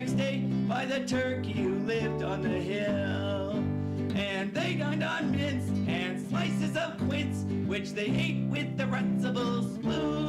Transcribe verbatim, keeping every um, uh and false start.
Next day by the turkey who lived on the hill, and they dined on mince and slices of quince, which they ate with the runcible spoon.